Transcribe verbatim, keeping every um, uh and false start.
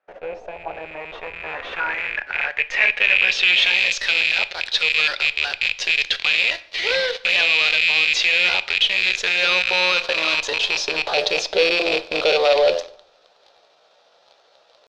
First, I want to mention that Shine, uh, the tenth anniversary of Shine is coming up, October eleventh to the twentieth. We have a lot of volunteer opportunities available. If anyone's interested in participating, you can go to our website.